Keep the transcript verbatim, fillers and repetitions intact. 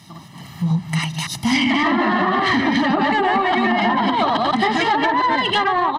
もう一回聞きたいな。私がないから。